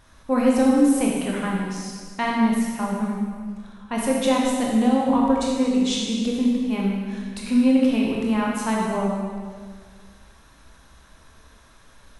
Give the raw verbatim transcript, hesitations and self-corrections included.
For his own sake, Your Highness, and Miss Pelham, I suggest that no opportunity should be given him to communicate with the outside world.